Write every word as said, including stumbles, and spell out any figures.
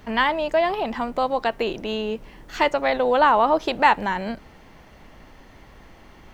หน้านี้ก็ยังเห็นทำตัวปกติดีใครจะไปรู้ล่ะว่าเขาคิดแบบนั้น